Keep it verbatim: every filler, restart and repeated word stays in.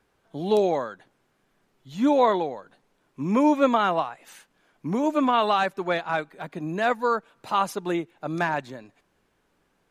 Lord, your Lord, move in my life. Move in my life the way I, I could never possibly imagine.